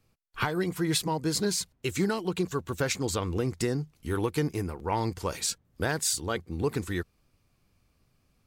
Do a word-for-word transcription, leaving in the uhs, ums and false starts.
Hiring for your small business? If you're not looking for professionals on LinkedIn, you're looking in the wrong place. That's like looking for your